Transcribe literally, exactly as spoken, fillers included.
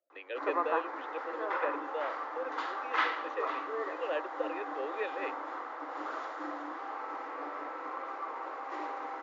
നിങ്ങൾക്ക് എന്തായാലും ഇഷ്ടപ്പെടുമെന്ന് കരുതുന്ന ഒരു പുതിയ നൃത്തശൈലി നിങ്ങൾ അടുത്തറിയാൻ പോവുകയല്ലേ?